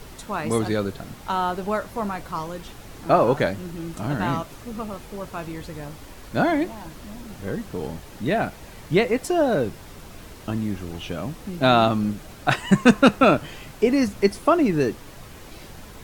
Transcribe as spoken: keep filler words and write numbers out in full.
twice. What was I, the other time? Uh, the work for my college. Uh, oh, okay. Mm-hmm, All about right. four or five years ago. All right. Yeah, yeah. Very cool. Yeah. Yeah, it's a unusual show. Mm-hmm. Um, it is. It's funny that